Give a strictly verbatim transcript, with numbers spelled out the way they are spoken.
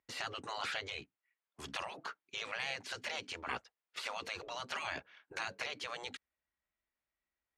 сядут на лошадей. Вдруг является третий брат. Всего-то их было трое, да третьего никто